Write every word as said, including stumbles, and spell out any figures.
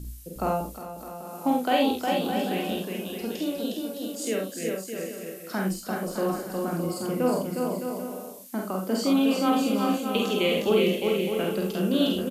が今回時に強く感じたことなんですけど、なんか私が駅で降りた時に